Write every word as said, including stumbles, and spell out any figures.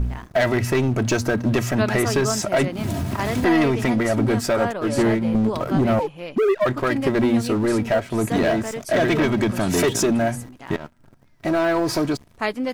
everything, but just at different paces. I really think we have a good setup for doing, you know, hardcore activities or really casual activities. Yeah, I think we have a good foundation. Fits in there. Yeah. And I also just